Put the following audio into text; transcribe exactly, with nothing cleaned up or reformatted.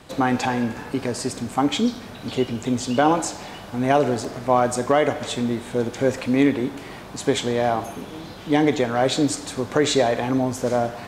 maintain ecosystem function and keeping things in balance, and the other is it provides a great opportunity for the Perth community, especially our younger generations, to appreciate animals that are